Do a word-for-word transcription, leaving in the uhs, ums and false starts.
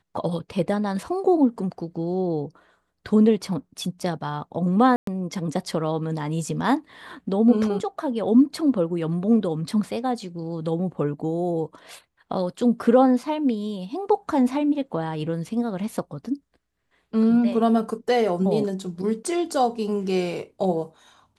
어, 대단한 성공을 꿈꾸고 돈을 정- 진짜 막 억만장자처럼은 아니지만 너무 음, 풍족하게 엄청 벌고 연봉도 엄청 세가지고 너무 벌고 어, 좀 그런 삶이 행복한 삶일 거야 이런 생각을 했었거든. 음, 근데 그러면 그때 어, 언니는 좀 물질적인 게, 어,